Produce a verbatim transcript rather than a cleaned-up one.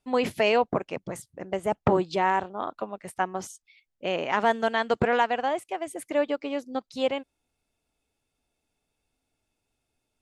muy feo porque pues en vez de apoyar, ¿no? Como que estamos eh, abandonando, pero la verdad es que a veces creo yo que ellos no quieren